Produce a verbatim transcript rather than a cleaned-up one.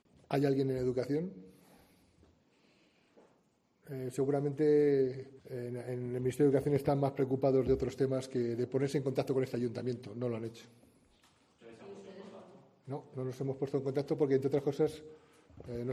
¿Hay alguien en educación? Eh, seguramente en, en el Ministerio de Educación están más preocupados de otros temas que de ponerse en contacto con este ayuntamiento. No lo han hecho. No, no nos hemos puesto en contacto porque, entre otras cosas, eh, no